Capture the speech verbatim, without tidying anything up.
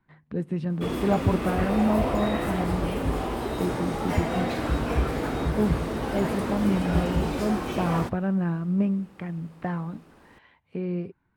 PlayStation dos, que la portada era un auto bacano, el, el típico. Uf, ese también no lo soltaba para nada, me encantaba. Eh,